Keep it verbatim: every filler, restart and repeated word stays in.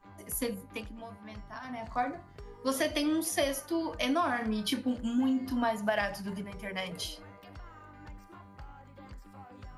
você tem que movimentar, né, a corda, você tem um cesto enorme, tipo, muito mais barato do que na internet.